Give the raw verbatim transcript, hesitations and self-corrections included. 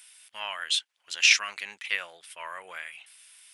Ours was a shrunken pill far away.